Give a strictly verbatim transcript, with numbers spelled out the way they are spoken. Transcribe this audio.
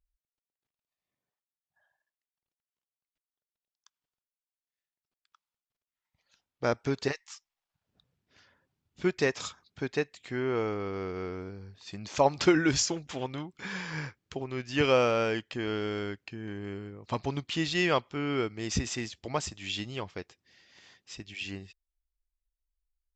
Bah peut-être, peut-être, peut-être que euh, c'est une forme de leçon pour nous, pour nous dire euh, que, que, enfin pour nous piéger un peu, mais c'est, c'est, pour moi c'est du génie en fait. C'est du génie.